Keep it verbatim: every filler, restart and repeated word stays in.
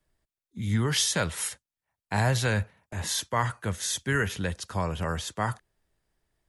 yourself as a, a spark of spirit, let's call it, or a spark